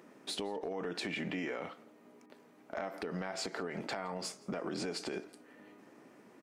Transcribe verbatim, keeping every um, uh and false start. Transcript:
restore order to Judea after massacring towns that resisted.